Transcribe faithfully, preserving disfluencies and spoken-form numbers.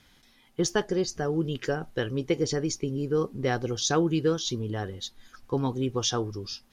Esta cresta única permite que sea distinguido de hadrosáuridos similares, como "Gryposaurus".